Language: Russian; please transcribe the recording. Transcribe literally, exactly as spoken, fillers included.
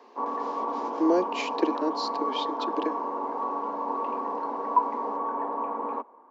матч тринадцатого сентября